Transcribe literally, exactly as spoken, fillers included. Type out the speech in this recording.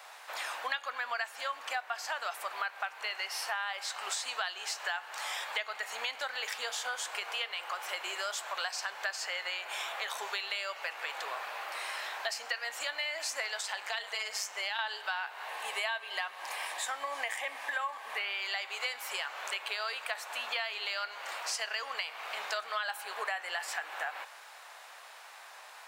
Una conmemoración que ha pasado a formar parte de esa exclusiva lista de acontecimientos religiosos que tienen concedidos por la Santa Sede el Jubileo Perpetuo. Las intervenciones de los alcaldes de Alba y de Ávila son un ejemplo de la evidencia de que hoy Castilla y León se reúne en torno a la figura de la Santa.